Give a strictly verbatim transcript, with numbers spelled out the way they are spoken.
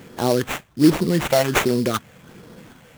Alex recently started seeing doctors.